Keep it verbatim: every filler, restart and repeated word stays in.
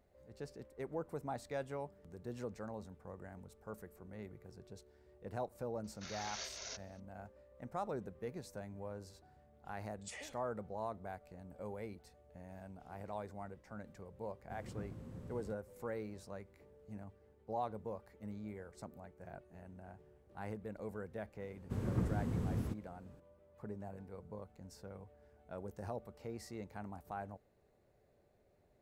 It just, it, it worked with my schedule. The digital journalism program was perfect for me because it just, it helped fill in some gaps. And, uh, and probably the biggest thing was I had started a blog back in oh eight, and I had always wanted to turn it into a book. Actually, there was a phrase like, you know, blog a book in a year, something like that. And uh, I had been over a decade you know, dragging my feet on putting that into a book. And so uh, with the help of Casey and kind of my final